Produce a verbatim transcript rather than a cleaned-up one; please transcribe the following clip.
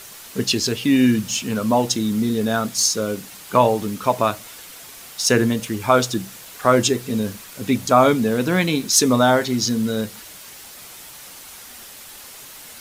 which is a huge, you know, multi-million ounce uh, gold and copper sedimentary hosted project in a, a big dome there. Are there any similarities in the